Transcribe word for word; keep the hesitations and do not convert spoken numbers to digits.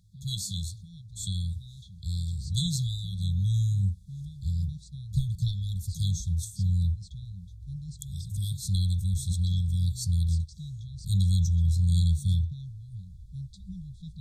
pieces. So uh, these are the new uh, protocol modifications for uh, vaccinated versus non-vaccinated individuals in the N F L.